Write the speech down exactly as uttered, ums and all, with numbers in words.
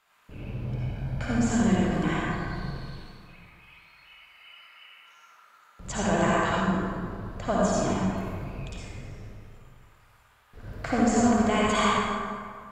풍선을구나. 저러다 터지면 풍선보다 잘